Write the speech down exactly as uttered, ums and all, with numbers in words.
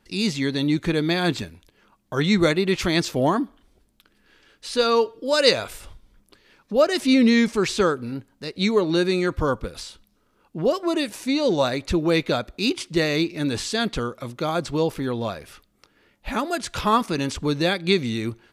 easier than you could imagine. Are you ready to transform? So what if? What if you knew for certain that you were living your purpose? What would it feel like to wake up each day in the center of God's will for your life? How much confidence would that give you